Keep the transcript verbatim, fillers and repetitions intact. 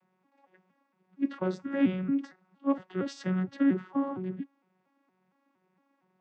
It was named after a cemetery farm in